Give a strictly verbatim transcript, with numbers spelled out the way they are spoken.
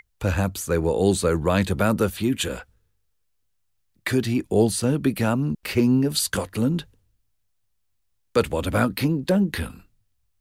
Perhaps they were also right about the future. Could he also become King of Scotland? But what about King Duncan?